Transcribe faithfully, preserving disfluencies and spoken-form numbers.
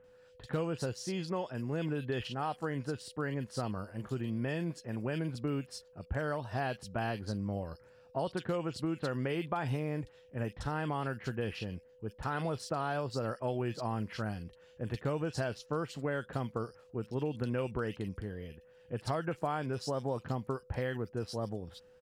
Tecovas has seasonal and limited edition offerings this spring and summer, including men's and women's boots, apparel, hats, bags, and more. All Tecovas boots are made by hand in a time-honored tradition, with timeless styles that are always on trend. And Tecovas has first-wear comfort with little to no break-in period. It's hard to find this level of comfort paired with this level of